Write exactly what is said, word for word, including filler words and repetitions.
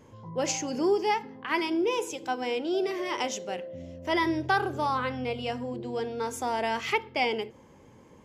والشذوذ على الناس قوانينها أجبر، فلن ترضى عنا اليهود والنصارى حتى نت